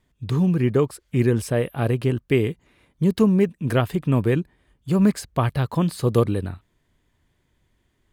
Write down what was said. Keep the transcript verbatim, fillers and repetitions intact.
ᱫᱷᱩᱢ ᱨᱤᱰᱚᱠᱥ ᱤᱨᱟᱹᱞ ᱥᱟᱭ ᱟᱨᱮᱜᱮᱞ ᱯᱮ ᱧᱩᱛᱩᱢ ᱢᱤᱫ ᱜᱨᱟᱯᱷᱤᱠ ᱱᱳᱵᱮᱞ ᱤᱭᱳᱢᱤᱠᱥ ᱯᱟᱦᱴᱟ ᱠᱷᱚᱱ ᱥᱚᱫᱚᱨ ᱞᱮᱱᱟ ᱾